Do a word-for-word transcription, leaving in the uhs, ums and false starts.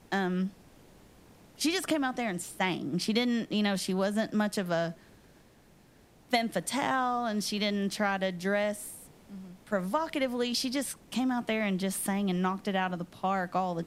Um, she just came out there and sang. She didn't, you know, she wasn't much of a femme fatale, and she didn't try to dress mm-hmm. provocatively. She just came out there and just sang and knocked it out of the park all the